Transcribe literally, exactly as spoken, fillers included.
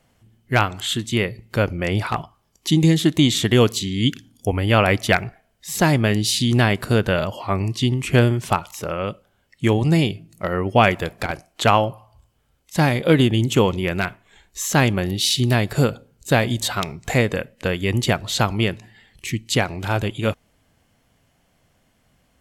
让世界更美好。今天是第十六集，我们要来讲塞门西奈克的黄金圈法则，由内而外的感召。在二零零九年啊，塞门西奈克在一场 T E D 的演讲上面去讲他的一个